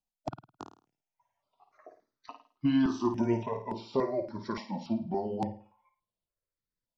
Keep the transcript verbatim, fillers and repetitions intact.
He is the brother of fellow professional footballer